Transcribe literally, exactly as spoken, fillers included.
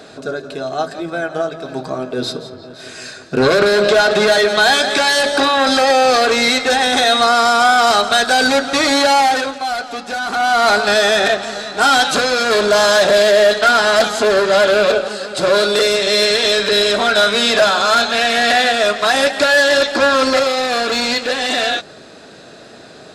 रखिया आखिरी वैन रल के मुकान दे सो रो रो क्या दिया मैं कह को लोरी देवा मैं लुटी आई मत जहाने ना झोला है ना सुवर झोले वे हुण वीराने मैं कह को